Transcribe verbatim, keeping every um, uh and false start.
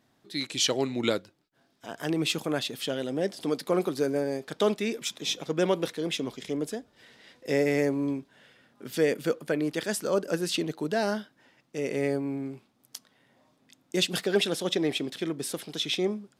היא כישרון מולד. אני משוכנע שאפשר ללמד, זאת אומרת, קודם כל זה קטונתי, יש הרבה מאוד מחקרים שמוכיחים את זה, ואני אתייחס לעוד איזושהי נקודה, יש מחקרים של עשרות שנים שהם התחילו בסוף שנות ה-שישים,